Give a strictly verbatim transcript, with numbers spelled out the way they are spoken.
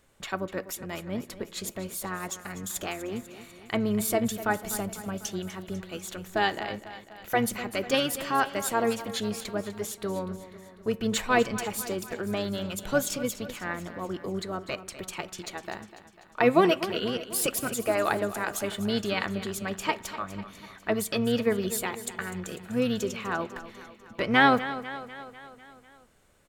travel books at the moment, which is both sad and scary. I mean, seventy-five percent of my team have been placed on furlough. Friends have had their days cut, their salaries reduced to weather the storm. We've been tried and tested, but remaining as positive as we can while we all do our bit to protect each other. Ironically, six months ago I logged out of social media and reduced my tech time. I was in need of a reset and it really did help. But now...